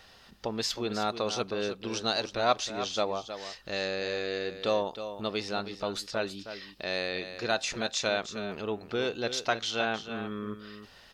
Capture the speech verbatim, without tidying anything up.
pomysły na to, żeby drużyna R P A przyjeżdżała do Nowej Zelandii, w Australii grać mecze rugby, lecz także